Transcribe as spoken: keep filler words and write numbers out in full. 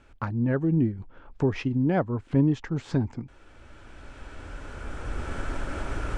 I never knew, for she never finished her sentence.